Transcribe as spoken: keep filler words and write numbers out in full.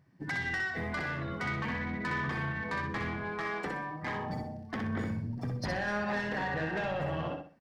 Tell me that you love